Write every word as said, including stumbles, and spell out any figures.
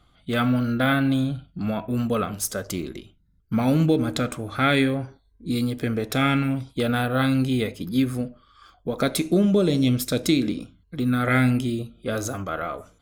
yamo ndani mwa umbo la mstatili. Maumbo matatu hayo yenye pembe tano yana rangi ya kijivu, wakati umbo lenye mstatili lina rangi ya zambarau.